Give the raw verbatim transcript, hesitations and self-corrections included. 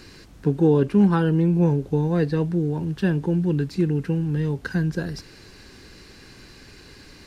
不过中华人民共和国外交部网站公布的记录中没有刊载